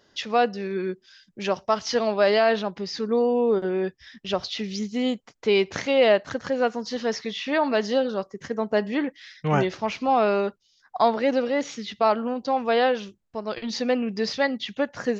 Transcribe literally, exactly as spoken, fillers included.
tu vois, de genre partir en voyage un peu solo, euh, genre tu visites, t'es très, euh, très, très attentif à ce que tu es, on va dire, genre t'es très dans ta bulle. Ouais. Mais franchement, euh, en vrai de vrai, si tu pars longtemps en voyage, pendant une semaine ou deux semaines, tu peux te, ré-